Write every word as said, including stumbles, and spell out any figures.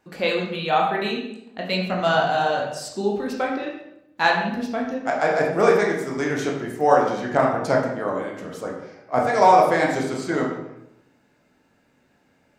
Okay with mediocrity. I think from a, a school perspective, admin perspective. I, I really think it's the leadership before, it's just you're kind of protecting your own interests. Like, I think a lot of the fans just assume